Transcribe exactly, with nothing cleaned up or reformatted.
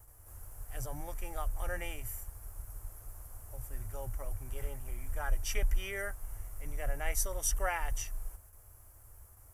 as I'm looking up underneath. Hopefully the GoPro can get in here. You got a chip here, and you got a nice little scratch